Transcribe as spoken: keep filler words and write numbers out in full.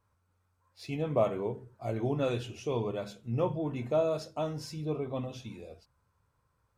Sin embargo, algunas de sus obras no publicadas han sido reconocidas.